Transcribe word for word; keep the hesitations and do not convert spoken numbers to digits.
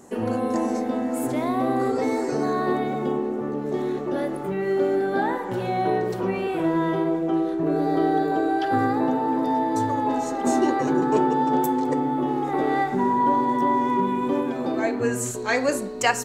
I was, I was desperate.